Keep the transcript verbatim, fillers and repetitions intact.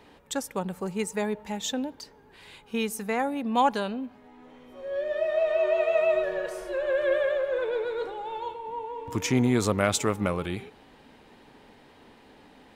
Just wonderful. He's very passionate. He's very modern. Puccini is a master of melody.